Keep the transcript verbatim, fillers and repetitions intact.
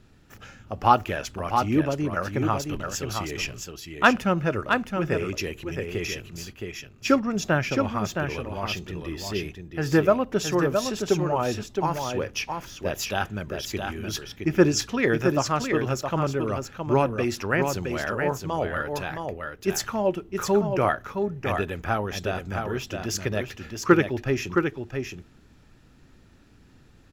A podcast brought a podcast to you by the American Hospital Association. Association. I'm Tom Hederle. I'm Tom with Hederle, A H A Communications. Communications. Children's National Children's Hospital National in Washington, D C has developed a sort of system-wide off switch that staff members could use if it is clear that the hospital has come under a broad-based ransomware or malware attack. It's called Code Dark, and it empowers staff members to disconnect critical patient critical patient